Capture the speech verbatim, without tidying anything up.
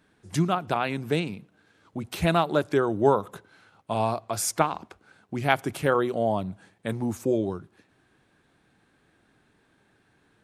do not die in vain. We cannot let their work uh, stop. We have to carry on and move forward.